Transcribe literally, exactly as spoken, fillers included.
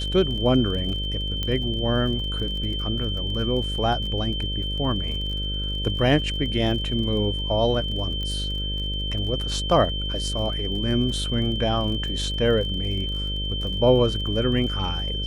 stood wondering if the big worm could be under the little flat blanket before me. The branch began to move all at once, and with a start I saw a limb swing down to stare at me with the boa's glittering eyes.